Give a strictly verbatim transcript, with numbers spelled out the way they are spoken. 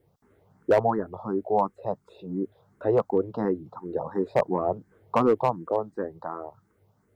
有冇人去過赤柱體育館嘅兒童遊戲室玩？嗰度乾唔乾淨㗎？